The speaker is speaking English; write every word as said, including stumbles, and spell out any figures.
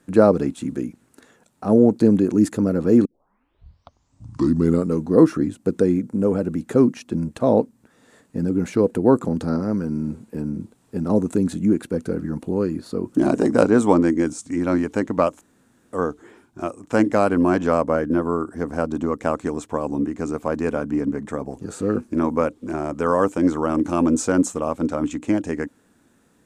job at H E B. I want them to at least come out of A. They may not know groceries, but they know how to be coached and taught, and they're going to show up to work on time and, and, and all the things that you expect out of your employees. So yeah, I think that is one thing. It's, you know, you think about, or uh, thank God in my job I'd never have had to do a calculus problem, because if I did, I'd be in big trouble. Yes, sir. You know, but uh, there are things around common sense that oftentimes you can't take a